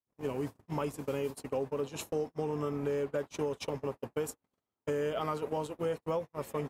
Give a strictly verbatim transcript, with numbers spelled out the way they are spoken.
you know, we might have been able to go, but I just thought Mullen and uh, Redshaw chomping at the bit. Uh, and as it was, it worked well. I think